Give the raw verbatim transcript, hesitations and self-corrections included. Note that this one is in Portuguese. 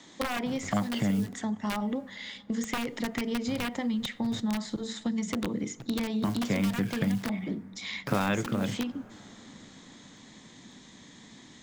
Clareia esse fornecedor okay. de São Paulo e você trataria diretamente com os nossos fornecedores. E aí okay, isso vale a pena também. Claro, claro.